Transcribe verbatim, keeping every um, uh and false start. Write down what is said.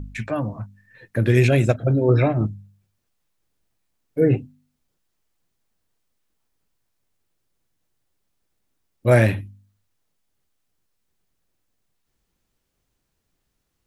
Je sais pas, moi. Quand les gens, ils apprenaient aux gens. Oui, ouais.